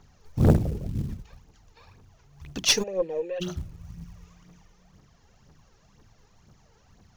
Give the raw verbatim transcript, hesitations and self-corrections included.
Почему она умерла?